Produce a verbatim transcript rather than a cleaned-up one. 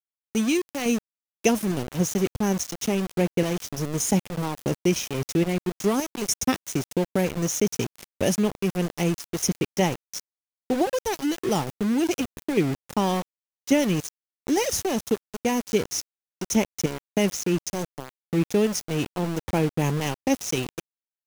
The U K government has said it plans to change regulations in the second half of this year to enable driverless taxis to operate in the city, but has not given a specific date. But what would that look like, and will it improve car journeys? Let's first talk to Gadgets detective Fevzi Tolkar, who joins me on the programme now. Fevzi,